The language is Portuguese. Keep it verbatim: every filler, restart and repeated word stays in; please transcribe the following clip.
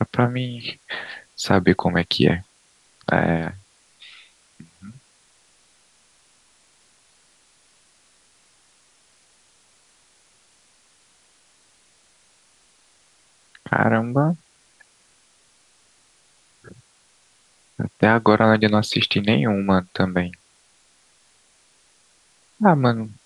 Pra mim saber como é que é. É. Uhum. Caramba, até agora eu ainda não assisti nenhuma também. Ah, mano.